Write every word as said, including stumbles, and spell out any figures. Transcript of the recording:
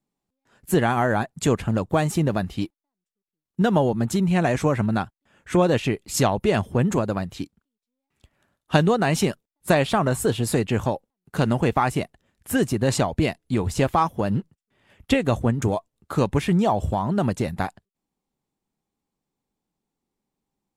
自然而然就成了关心的问题。那么我们今天来说什么呢？说的是小便浑浊的问题。很多男性在上了四十岁之后，可能会发现自己的小便有些发浑，这个浑浊可不是尿黄那么简单。